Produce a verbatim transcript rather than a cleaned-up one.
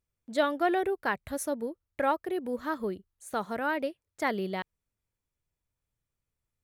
ଜଙ୍ଗଲରୁ କାଠସବୁ ଟ୍ରକରେ ବୁହାହୋଇ ସହର ଆଡ଼େ ଚାଲିଲା ।